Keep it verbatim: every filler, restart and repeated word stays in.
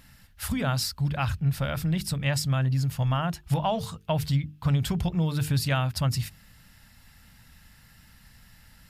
Frühjahrsgutachten veröffentlicht, zum ersten Mal in diesem Format, wo auch auf die Konjunkturprognose fürs Jahr zwanzig